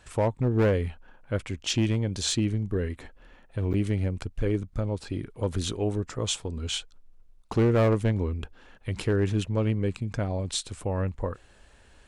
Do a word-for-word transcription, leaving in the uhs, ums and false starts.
Falkner Wray, after cheating and deceiving Brake, and leaving him to pay the penalty of his over-trustfulness, cleared out of England and carried his money-making talents to foreign parts.